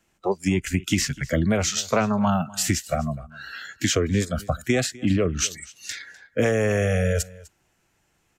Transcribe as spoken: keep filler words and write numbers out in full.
το διεκδικήσετε. Καλημέρα στο στράνομα, στη στράνομα της ορεινής ναυπακτίας Ηλιόλουστη. Ε,